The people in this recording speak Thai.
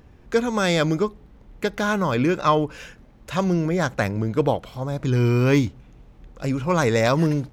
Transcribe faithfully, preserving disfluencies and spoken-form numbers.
ก็ทำไมอ่ะมึงก็กล้าหน่อยเลือกเอาถ้ามึงไม่อยากแต่งมึงก็บอกพ่อแม่ไปเลยอายุเท่าไหร่แล้วมึง